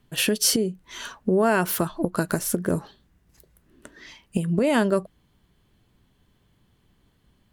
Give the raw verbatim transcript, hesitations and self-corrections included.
Kashoki waafa okakasigaho. Embwa eyanga